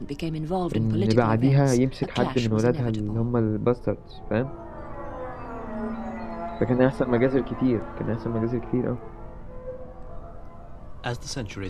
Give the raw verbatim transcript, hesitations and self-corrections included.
اللي بعديها يمسك حد من ولادها اللي هم الباستردز، فاهم؟ فكان هيحصل مجازر كتير، كان هيحصل مجازر كتير أوي.